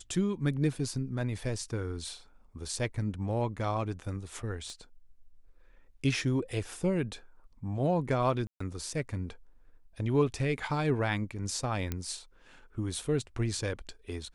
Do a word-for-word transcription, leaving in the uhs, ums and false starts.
Two magnificent manifestos, the second more guarded than the first. Issue a third, more guarded than the second, and you will take high rank in science, whose first precept is